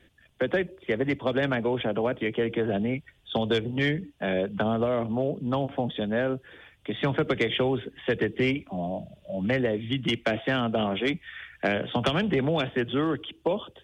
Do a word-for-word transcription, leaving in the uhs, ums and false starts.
peut-être qu'il y avait des problèmes à gauche, à droite il y a quelques années, sont devenus, euh, dans leurs mots, non fonctionnels, que si on ne fait pas quelque chose cet été, on, on met la vie des patients en danger. Euh, sont quand même des mots assez durs qui portent